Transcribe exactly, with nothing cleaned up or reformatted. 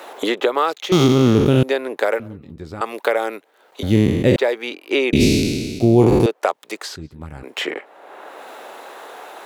یہِ جماعت چھِ لُکن گرن ہُنٛد انتظام کران یِم ایچ آئی وی ایڈز تہٕ تپدِق سۭتۍ مران چھِ